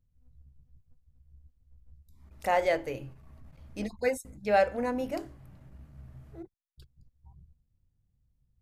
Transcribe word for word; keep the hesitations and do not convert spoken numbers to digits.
Cállate. ¿Y no puedes llevar una amiga?